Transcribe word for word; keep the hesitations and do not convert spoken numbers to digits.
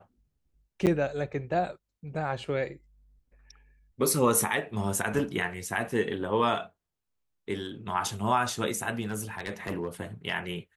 كده، لكن ده ده عشوائي. بص، هو ساعات، ما هو ساعات ال- يعني ساعات اللي هو ال... ما هو عشان هو عشوائي ساعات بينزل حاجات حلوة، فاهم يعني.